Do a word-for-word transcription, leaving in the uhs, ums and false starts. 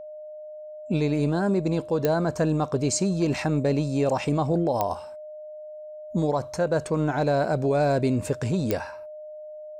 للإمام ابن قدامة المقدسي الحنبلي رحمه الله، مرتبة على أبواب فقهية.